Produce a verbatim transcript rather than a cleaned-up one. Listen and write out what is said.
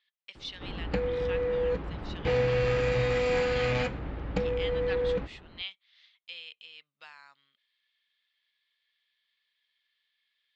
אפשרי לאדם אחד בעולם, זה אפשרי כי אין אדם שהוא שונה אה, אה, ב...